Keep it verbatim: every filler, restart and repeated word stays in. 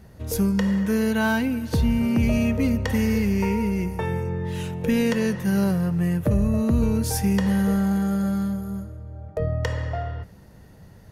सुंदराई जीविते पेरदामे वूसिना।